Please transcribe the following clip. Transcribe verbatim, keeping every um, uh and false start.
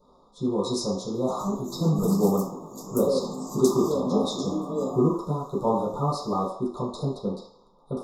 She was essentially a happy-tempered woman, dressed with a good digestion, who looked back upon her past life with contentment